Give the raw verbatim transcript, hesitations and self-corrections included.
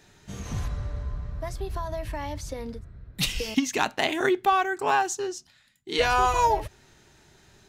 Bless me, Father, for I have sinned. He's got the Harry Potter glasses. Yo!